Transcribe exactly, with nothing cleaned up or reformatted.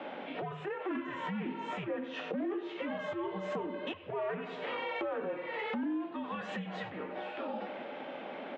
Você vai dizer se as cores que usamos são iguais para todos os sentimentos.